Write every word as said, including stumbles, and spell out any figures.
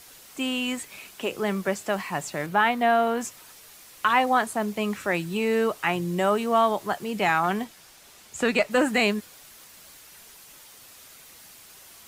Caitlin Bristow has her vinos. I want something for you. I know you all won't let me down. So get those names.